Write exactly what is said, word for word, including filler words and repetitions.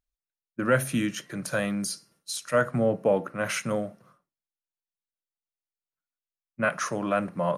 The refuge contains Strangmore Bog National Natural Landmark.